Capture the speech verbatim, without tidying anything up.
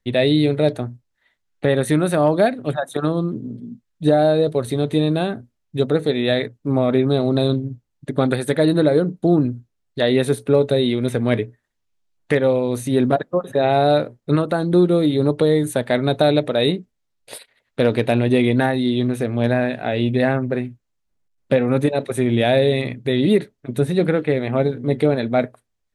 ir ahí un rato. Pero si uno se va a ahogar, o sea, si uno ya de por sí no tiene nada, yo preferiría morirme de una de un- de cuando se esté cayendo el avión, ¡pum! Y ahí eso explota y uno se muere. Pero si el barco se da no tan duro y uno puede sacar una tabla por ahí, pero que tal no llegue nadie y uno se muera ahí de hambre, pero uno tiene la posibilidad de, de vivir. Entonces yo creo que mejor me quedo en el barco.